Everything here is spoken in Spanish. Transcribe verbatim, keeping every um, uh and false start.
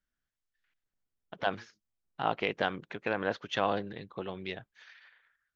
Ah, tam- ah, ok, tam- creo que también la he escuchado en, en Colombia.